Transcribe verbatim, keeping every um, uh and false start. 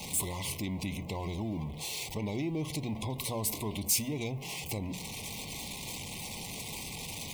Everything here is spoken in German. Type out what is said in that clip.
auf Rechte im digitalen Raum. Wenn auch ihr möchtet einen Podcast produzieren, dann